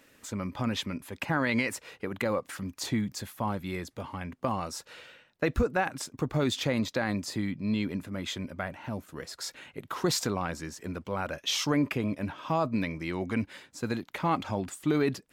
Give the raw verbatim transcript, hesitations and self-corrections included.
maximum punishment for carrying it, it would go up from two to five years behind bars. They put that proposed change down to new information about health risks. It crystallises in the bladder, shrinking and hardening the organ so that it can't hold fluid